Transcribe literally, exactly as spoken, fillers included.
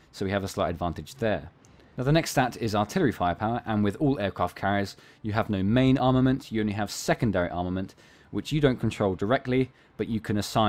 so we have a slight advantage there. Now the next stat is artillery firepower, and with all aircraft carriers you have no main armament, you only have secondary armament, which you don't control directly, but you can assign